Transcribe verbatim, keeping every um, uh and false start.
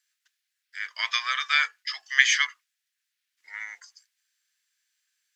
E, adaları da çok meşhur. Hmm,